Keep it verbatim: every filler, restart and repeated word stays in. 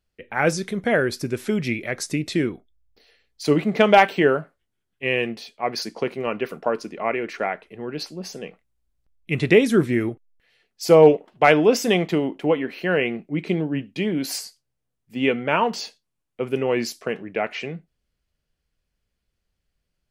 as it compares to the Fuji X T two. So we can come back here and obviously clicking on different parts of the audio track, and we're just listening. In today's review, so by listening to, to what you're hearing, we can reduce the amount of the noise print reduction